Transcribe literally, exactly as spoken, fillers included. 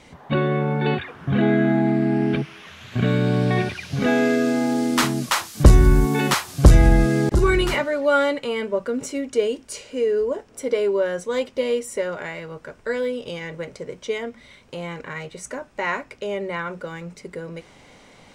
Everyone, and welcome to day two. Today was leg day, so I woke up early and went to the gym, and I just got back, and now I'm going to go make